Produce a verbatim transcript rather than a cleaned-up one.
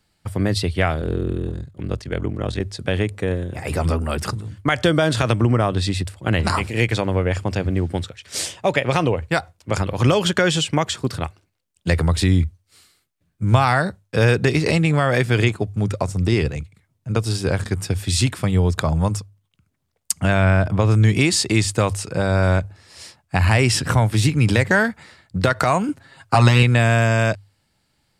Waarvan mensen zeggen, ja, uh, omdat hij bij Bloemendaal zit, bij Rick... Uh, ja, ik kan het ook nooit gaan doen. Maar Teun Buijns gaat naar Bloemendaal, dus die zit voor. Ah, nee, nou. Rick, Rick is al nog wel weg, want we hebben een nieuwe bondscoach. Oké, okay, we gaan door. Ja. We gaan door. Logische keuzes, Max, goed gedaan. Lekker, Maxie. Maar uh, er is één ding waar we even Rick op moeten attenderen, denk ik. En dat is eigenlijk het uh, fysiek van Jorrit Kroon. Want uh, wat het nu is, is dat uh, hij is gewoon fysiek niet lekker. Dat kan. Alleen... Uh,